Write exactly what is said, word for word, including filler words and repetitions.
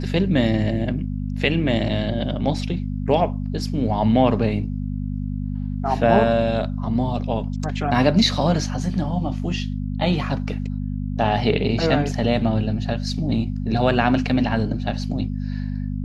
فيلم فيلم مصري رعب اسمه عمار باين. عمار. فعمار اه سمعتش ما عنه. عجبنيش خالص، حسيت ان هو ما فيهوش اي حبكه. بتاع ه- ايوه هشام ايوه. سلامه ولا مش عارف اسمه ايه، اللي هو اللي عمل كامل العدد ده، مش عارف اسمه ايه.